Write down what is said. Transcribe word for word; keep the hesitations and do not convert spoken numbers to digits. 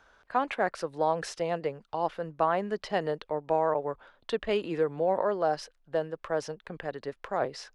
Contracts of long standing often bind the tenant or borrower to pay either more or less than the present competitive price.